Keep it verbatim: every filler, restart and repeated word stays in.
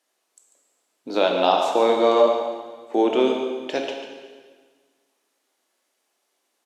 Sein Nachfolger wurde Ted.